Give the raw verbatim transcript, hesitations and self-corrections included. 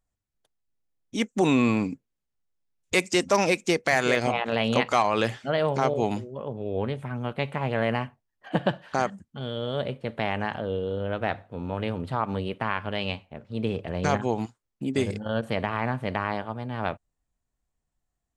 ญี่ปุ่นเอ็กเจต้องเอ็กเจแปดเลยครับเจแปนอะไรเงี้ยเก่าๆเลยอะไรโอ้โหครับผมโอ้โหนี่ฟังก็ใกล้ๆกันเลยนะ ครับ เออเอ็กเจแปนนะเออแล้วแบบผมมองนี่ผมชอบมือกีตาร์เขาได้วยไงแบบฮิเดะอะไรอย่างเงี้ยเนาะครับผมนี่เออเดะเสียดายนะเสียดายเขาไม่น่าแบบ